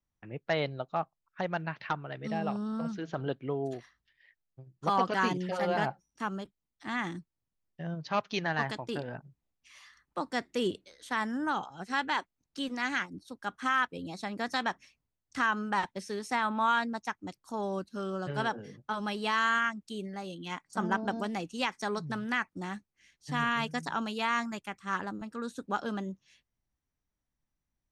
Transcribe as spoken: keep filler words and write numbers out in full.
อ่านไม่เป็นแล้วก็ให้มันทำอะไรไม่อืได้หรอกต้องซื้อมสำเร็จรูปอืมแล้วพอกันปกติเธอฉันก็อ่ะทำไม่อ่าเออชอบกินอะไรปกติ ของเธออะปกติฉันเหรอถ้าแบบกินอาหารสุขภาพอย่างเงี้ยฉันก็จะแบบทำแบบไปซื้อแซลมอนมาจากแมคโครเธอแล้เอวก็แบบอเอามาย่างกินอะไรอย่างเงี้ยเอสำหรับแบบวันไหนอที่อยากจะลดน้ำหนักนะเออใช่เออก็จะเอามาย่างในกระทะแล้วมันก็รู้สึกว่าเออมัน